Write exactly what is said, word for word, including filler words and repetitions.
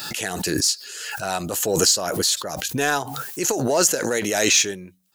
counters um, before the site was scrubbed. Now, if it was that radiation